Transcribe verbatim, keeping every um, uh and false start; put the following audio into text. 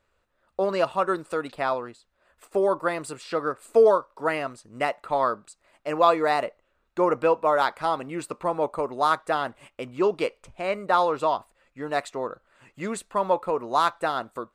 Only one hundred thirty calories, four grams of sugar, four grams net carbs. And while you're at it, go to built bar dot com and use the promo code LOCKEDON and you'll get ten dollars off your next order. Use promo code LOCKEDON for